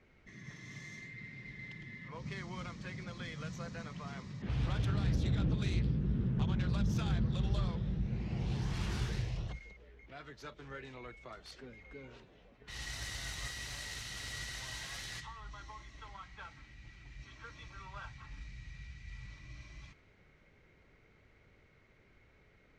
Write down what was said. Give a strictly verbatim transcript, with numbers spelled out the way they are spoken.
Okay, Wood, I'm taking the lead. Let's identify him. Roger, Ice, you got the lead. I'm on your left side, a little low. Mavericks up and ready in alert fives. Good, good. Harley, my bogey's still locked up. She's drifting to the left.